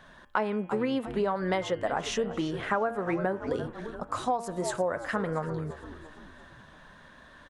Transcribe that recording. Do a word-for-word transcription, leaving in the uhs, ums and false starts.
I am grieved beyond measure that I should be, however remotely, a cause of this horror coming on you.